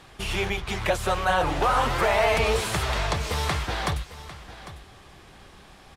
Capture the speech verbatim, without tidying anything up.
響き重なるワンフレーズ